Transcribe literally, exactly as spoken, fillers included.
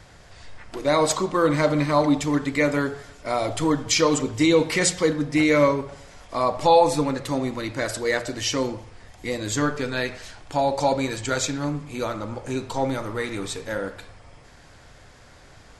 With Alice Cooper and Heaven and Hell, we toured together, uh, toured shows with Dio. Kiss played with Dio. Uh, Paul's the one that told me when he passed away after the show in Zurich the other night. Paul called me in his dressing room. He on the he called me on the radio. He said, "Eric,